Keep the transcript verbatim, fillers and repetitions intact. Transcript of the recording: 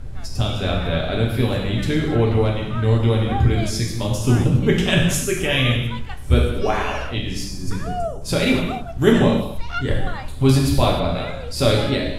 Tons out there. I don't feel I need to, or do I need, nor do I need to put in six months to learn the mechanics of the game. But wow, it is. It is so anyway, RimWorld, yeah, was inspired by that. So yeah,